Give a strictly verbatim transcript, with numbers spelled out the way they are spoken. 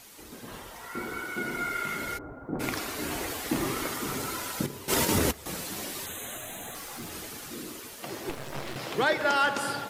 Right, lads.